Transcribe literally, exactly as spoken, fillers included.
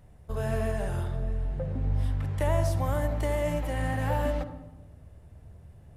Well, but there's one thing that I